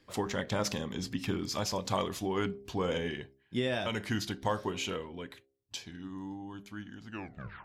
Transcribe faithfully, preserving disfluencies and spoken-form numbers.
four-track Tascam is because I saw Tyler Floyd play yeah. an acoustic Parkway show like two or three years ago.